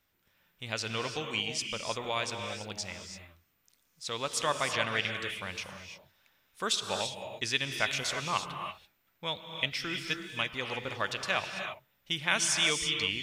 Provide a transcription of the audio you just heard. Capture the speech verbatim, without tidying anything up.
He has a notable wheeze, but otherwise a normal exam. So let's start by generating the differential. First of all, is it infectious or not? Well, in truth, it might be a little bit hard to tell. He has C O P D,